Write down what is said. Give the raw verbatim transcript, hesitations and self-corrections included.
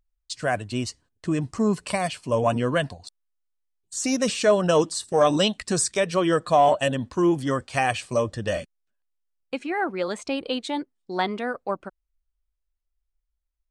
strategies to improve cash flow on your rentals. See the show notes for a link to schedule your call and improve your cash flow today. If you're a real estate agent, lender, or